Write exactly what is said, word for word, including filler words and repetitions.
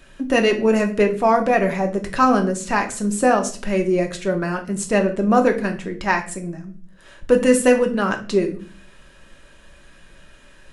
that it would have been far better had the colonists taxed themselves to pay the extra amount instead of the mother country taxing them. But this they would not do.